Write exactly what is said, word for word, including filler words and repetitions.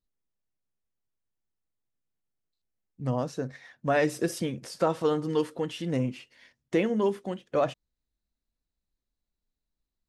Nossa, mas assim, você tava falando do novo continente. Tem um novo continente, eu acho